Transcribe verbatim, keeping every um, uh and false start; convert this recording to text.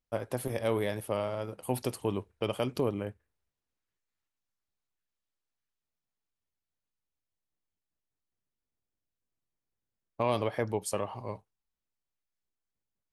تافه قوي يعني، فخفت ادخله. انت دخلته ولا ايه؟ اه انا بحبه بصراحة اه.